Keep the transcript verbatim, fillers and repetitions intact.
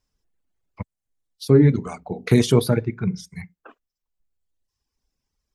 そういうのがこう継承されていくんですね。